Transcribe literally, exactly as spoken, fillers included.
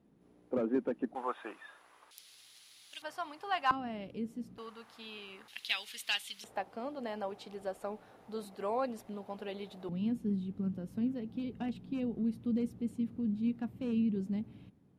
Prazer estar aqui com vocês. Professor, muito legal é, esse estudo que, que a U F está se destacando, né, na utilização dos drones no controle de doenças de plantações. É que acho que o estudo é específico de cafeeiros, né?